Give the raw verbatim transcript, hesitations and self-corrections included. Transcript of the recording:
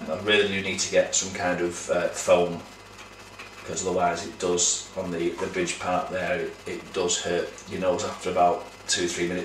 I really do need to get some kind of uh, foam, because otherwise it does, on the, the bridge part there, it, it does hurt your nose after about two or three minutes.